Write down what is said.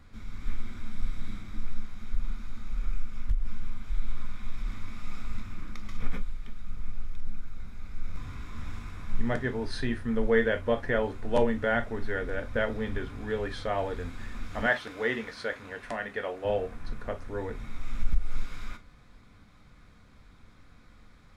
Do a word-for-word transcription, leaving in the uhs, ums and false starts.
You might be able to see from the way that bucktail is blowing backwards there that that wind is really solid, and I'm actually waiting a second here trying to get a lull to cut through it.